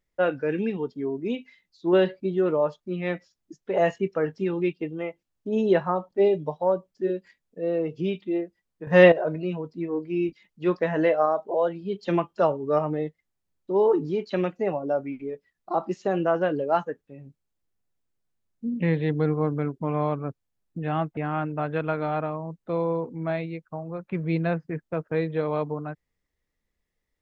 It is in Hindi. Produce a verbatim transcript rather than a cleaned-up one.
गर्मी होती होगी, सूरज की जो रोशनी है इस पे ऐसी पड़ती होगी किरणें कि यहाँ पे बहुत हीट जो है अग्नि होती होगी जो कह ले आप, और ये चमकता होगा हमें, तो ये चमकने वाला भी है। आप इससे अंदाजा लगा सकते हैं। जी जी बिल्कुल बिल्कुल। और जहाँ यहाँ अंदाजा लगा रहा हूँ तो मैं ये कहूँगा कि वीनस इसका सही जवाब होना